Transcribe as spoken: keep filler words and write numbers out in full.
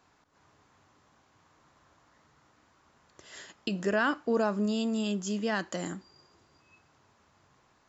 игра уравнение девятая